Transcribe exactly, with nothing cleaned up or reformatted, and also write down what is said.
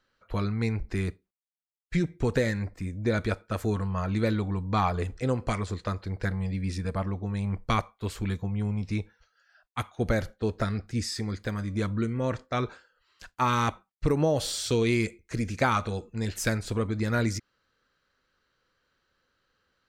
attualmente più potenti della piattaforma a livello globale, e non parlo soltanto in termini di visite, parlo come impatto sulle community. Ha coperto tantissimo il tema di Diablo Immortal, ha promosso e criticato, nel senso proprio di analisi